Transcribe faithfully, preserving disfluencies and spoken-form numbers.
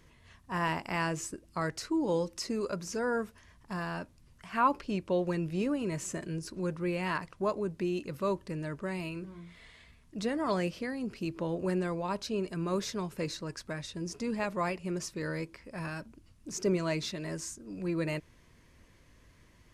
uh, as our tool to observe uh, how people, when viewing a sentence, would react, what would be evoked in their brain. Mm. Generally, hearing people, when they're watching emotional facial expressions, do have right hemispheric uh, stimulation, as we would anticipate.